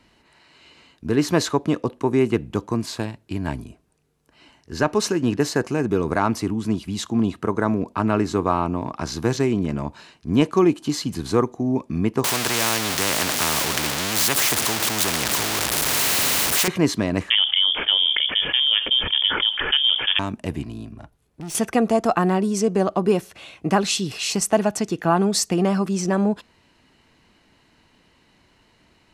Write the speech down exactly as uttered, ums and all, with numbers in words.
Byli jsme schopni odpovědět dokonce i na ní. Za posledních deset let bylo v rámci různých výzkumných programů analyzováno a zveřejněno několik tisíc vzorků mitochondriální D N A od lidí ze všech koutů zeměkoule. Všechny jsme je nechali evinným. Výsledkem této analýzy byl objev dalších dvaceti šesti klanů stejného významu